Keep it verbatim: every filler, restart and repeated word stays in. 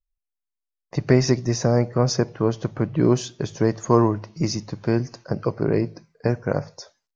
The basic design concept was to produce a straightforward, easy-to-build and operate aircraft.